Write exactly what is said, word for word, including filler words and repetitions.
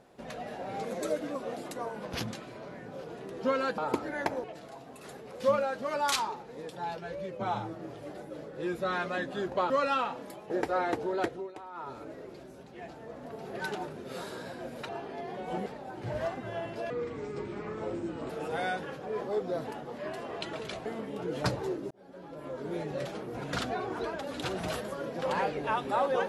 Chola, chola, chola. Inside my keeper. Inside my keeper. Chola. Inside, chola, chola. I, I, I will.